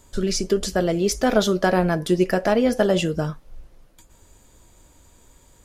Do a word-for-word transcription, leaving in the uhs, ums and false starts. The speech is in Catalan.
Sol·licituds de la llista resultaran adjudicatàries de l'ajuda.